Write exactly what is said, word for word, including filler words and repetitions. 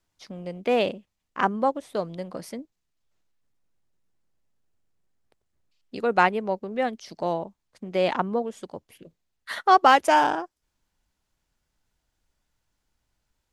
죽는데 안 먹을 수 없는 것은? 이걸 많이 먹으면 죽어. 근데 안 먹을 수가 없어. 아, 맞아.